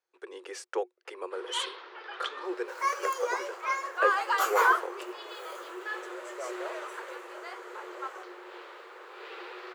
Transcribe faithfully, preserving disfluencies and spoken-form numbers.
ꯀꯝꯄꯅꯤꯒꯤ ꯁ꯭ꯇꯣꯛꯀꯤ ꯃꯃꯜ ꯑꯁꯤ ꯈꯪꯍꯧꯗꯅ ꯍꯟꯊꯔꯛꯄ ꯑꯗꯨꯗ ꯑꯩ ꯑꯋꯥꯕ ꯐꯥꯎꯈꯤ꯫